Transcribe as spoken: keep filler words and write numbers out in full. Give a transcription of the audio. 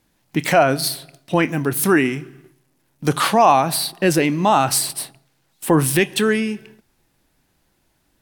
Because, point number three, the cross is a must for victory